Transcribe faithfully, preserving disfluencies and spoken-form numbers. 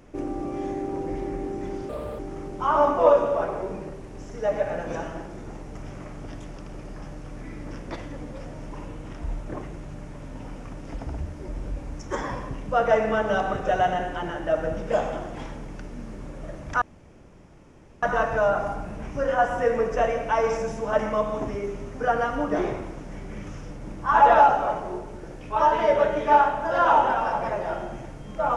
Ampun, Pak Agung. Silakan anak-anak. Bagaimana perjalanan anak-anak bertiga? Adakah berhasil mencari air susu harimau putih beranak muda? Ada, Pak Agung. Pandai bertiga telah mendapatkannya.